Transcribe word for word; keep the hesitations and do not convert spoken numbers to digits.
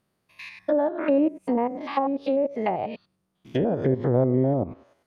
Hello, Ethan. How are you today? Yeah, thanks for having me on.